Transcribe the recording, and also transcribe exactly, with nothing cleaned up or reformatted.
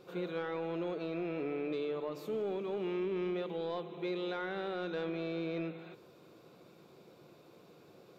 فرعون إني رسول من رب العالمين